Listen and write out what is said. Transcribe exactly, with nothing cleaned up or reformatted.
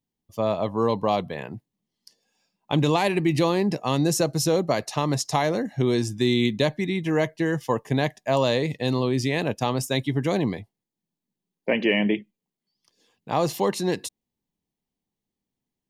uh, of rural broadband. I'm delighted to be joined on this episode by Thomas Tyler, who is the Deputy Director for Connect L A in Louisiana. Thomas, thank you for joining me. Thank you, Andy. I was fortunate